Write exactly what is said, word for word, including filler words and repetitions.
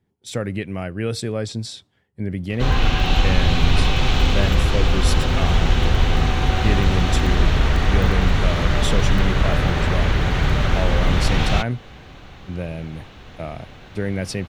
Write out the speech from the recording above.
started getting my real estate license in the beginning, and then focused on getting into building a social media platform as well, all around the same time. Then uh, during that same